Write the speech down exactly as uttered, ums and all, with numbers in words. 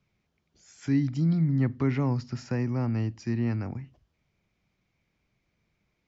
соедини меня пожалуйста с айланой цыреновой